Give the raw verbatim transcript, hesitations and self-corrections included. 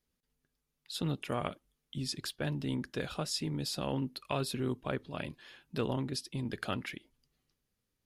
Sonatrach is expanding the Hassi Messaoud-Azrew pipeline, the longest in the country.